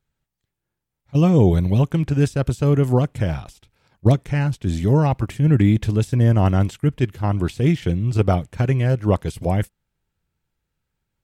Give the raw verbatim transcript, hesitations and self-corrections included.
Hello, and welcome to this episode of Ruckcast. Ruckcast is your opportunity to listen in on unscripted conversations about cutting-edge ruckus Wi-Fi.